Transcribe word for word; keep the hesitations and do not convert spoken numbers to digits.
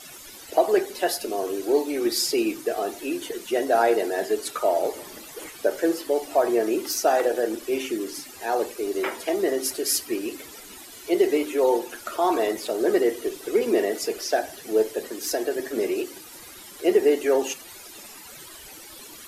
Public testimony will be received on each agenda item as it's called. The principal party on each side of an issue is allocated ten minutes to speak. Individual comments are limited to three minutes except with the consent of the committee. Individuals